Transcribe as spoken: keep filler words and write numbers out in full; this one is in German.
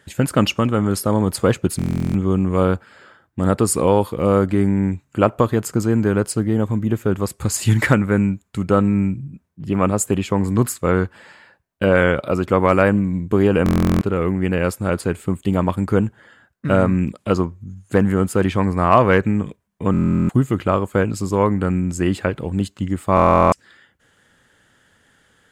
Ich fände es ganz spannend, wenn wir das da mal mit zwei Spitzen würden, weil man hat es auch äh, gegen Gladbach jetzt gesehen, der letzte Gegner von Bielefeld, was passieren kann, wenn du dann jemanden hast, der die Chancen nutzt, weil äh, also ich glaube, allein Briel M. hätte da irgendwie in der ersten Halbzeit fünf Dinger machen können. Mhm. Ähm, also wenn wir uns da die Chancen erarbeiten und früh für klare Verhältnisse sorgen, dann sehe ich halt auch nicht die Gefahr,